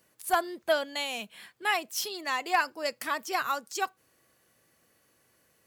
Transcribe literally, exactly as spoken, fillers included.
真的呢，那会醒来了，规个骹只后足